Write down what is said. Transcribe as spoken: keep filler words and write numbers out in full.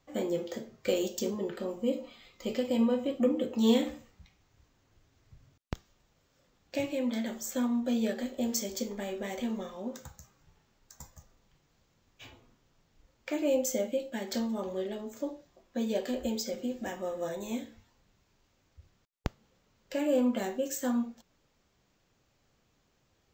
và nhẩm thật kỹ chữ mình cần viết thì các em mới viết đúng được nhé. Các em đã đọc xong, bây giờ các em sẽ trình bày bài theo mẫu. Các em sẽ viết bài trong vòng mười lăm phút. Bây giờ các em sẽ viết bài vở vở nhé. Các em đã viết xong